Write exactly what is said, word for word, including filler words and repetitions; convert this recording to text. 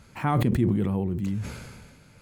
How can people get a hold of you?